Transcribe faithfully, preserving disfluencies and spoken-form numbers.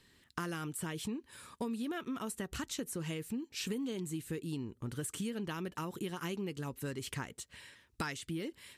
Alarmzeichen: Um jemandem aus der Patsche zu helfen, schwindeln Sie für ihn und riskieren damit auch Ihre eigene Glaubwürdigkeit. Beispiel: